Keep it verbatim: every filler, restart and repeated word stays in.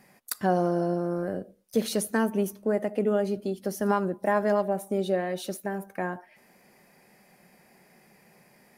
Těch šestnáct lístků je taky důležitých, to jsem vám vyprávěla vlastně, že šestnáctka